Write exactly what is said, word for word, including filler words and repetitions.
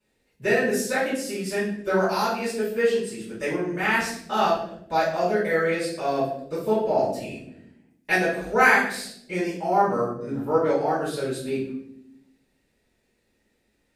Then in the second season, there were obvious deficiencies, but they were masked up by other areas of the football team. And the cracks in the armor, the proverbial armor, so to speak,